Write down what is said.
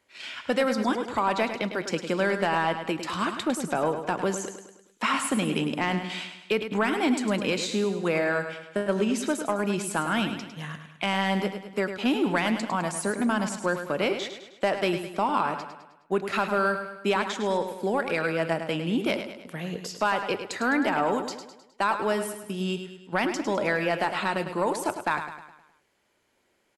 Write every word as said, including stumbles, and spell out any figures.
But there was one project in particular that they talked to us about that was fascinating, and it ran into an issue where the lease was already signed. Yeah. And they're paying rent on a certain amount of square footage that they thought would cover the actual floor area that they needed. Right. But it turned out that was the rentable area that had a gross up factor